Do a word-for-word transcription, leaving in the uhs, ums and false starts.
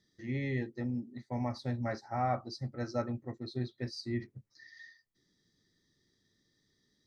dia, ter informações mais rápidas, sem precisar de um professor específico.